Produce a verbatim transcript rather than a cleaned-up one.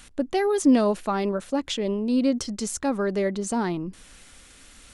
but there was no fine reflection needed to discover their design.